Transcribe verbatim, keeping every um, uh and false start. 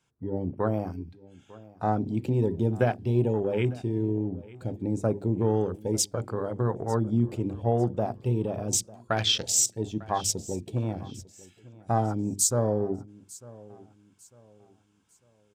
your own brand, um, you can either give that data away to companies like Google or Facebook or whatever, or you can hold that data as precious as you possibly can. Um, so